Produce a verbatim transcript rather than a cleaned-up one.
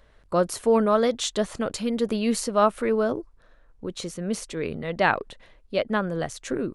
God's foreknowledge doth not hinder the use of our free will, which is a mystery, no doubt, yet none the less true.